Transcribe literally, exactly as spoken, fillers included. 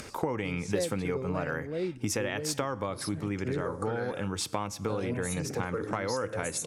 Quoting this from the open letter, he said, "At Starbucks, we believe it is our role and responsibility during this time to prioritize